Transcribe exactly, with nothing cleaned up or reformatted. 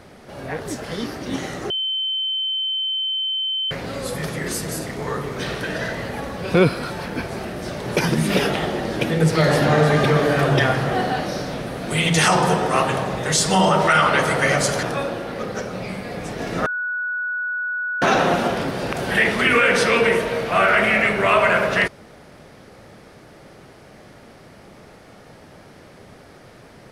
That's tasty. I think that's about as far as we go now. Yeah. We need to help them, Robin. They're small and round. I think they have some. Hey, Guido and Shelby, uh, I need a new Robin at the J.